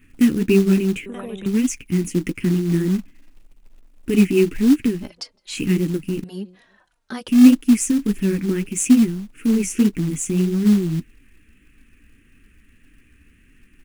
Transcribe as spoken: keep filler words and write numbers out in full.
That would be running too large a risk, answered the cunning nun. But if you approved of it, she added, looking at me, I can make you sup with her at my casino, for we sleep in the same room.